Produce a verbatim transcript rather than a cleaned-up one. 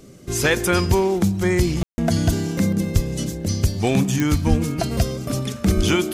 C'est un beau pays, bon Dieu bon, je